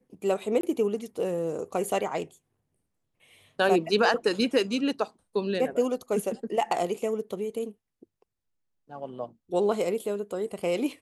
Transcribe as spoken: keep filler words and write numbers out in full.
انت لو حملتي تولدي آه، قيصري عادي. طيب دي بقى الت- دي دي اللي تحكم لنا جت بقى. تولد قيصري، لا قالت لي اولد طبيعي تاني. لا والله. والله قالت لي اولد طبيعي، تخيلي.